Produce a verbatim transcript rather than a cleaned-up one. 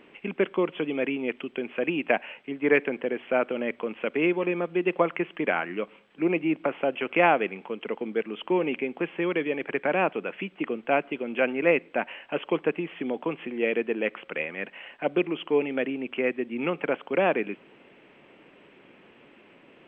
Il percorso di Marini è tutto in salita, il diretto interessato ne è consapevole ma vede qualche spiraglio. Lunedì il passaggio chiave, l'incontro con Berlusconi che in queste ore viene preparato da fitti contatti con Gianni Letta, ascoltatissimo consigliere dell'ex premier. A Berlusconi Marini chiede di non trascurare le